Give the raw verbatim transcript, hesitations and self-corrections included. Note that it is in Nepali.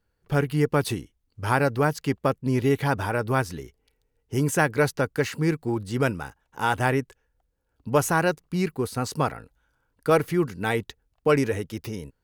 फर्किएपछि, भारद्वाजकी पत्नी रेखा भारद्वाजले हिंसाग्रस्त कश्मीरको जीवनमा आधारित बसारत पिरको संस्मरण, कर्फ्युड नाइट पढिरहेकी थिइन्।